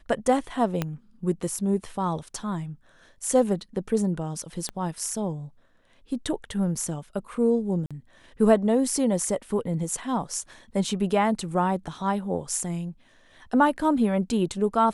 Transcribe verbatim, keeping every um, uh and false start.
But death having, with the smooth file of time, severed the prison bars of his wife's soul, he took to himself a cruel woman, who had no sooner set foot in his house than she began to ride the high horse, saying, "Am I come here indeed to look after